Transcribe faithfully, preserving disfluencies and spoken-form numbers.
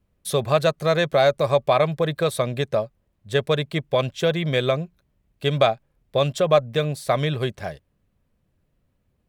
ଶୋଭାଯାତ୍ରାରେ ପ୍ରାୟତଃ ପାରମ୍ପରିକ ସଙ୍ଗୀତ ଯେପରିକି ପଞ୍ଚରୀ ମେଲଂ କିମ୍ବା ପଞ୍ଚବାଦ୍ୟଂ ସାମିଲ ହୋଇଥାଏ ।